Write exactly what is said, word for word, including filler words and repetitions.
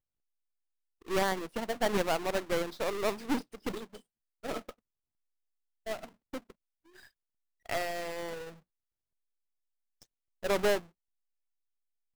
يعني في حاجة تانية بقى المرة الجاية إن شاء الله بنفتكرين. آه، رباب.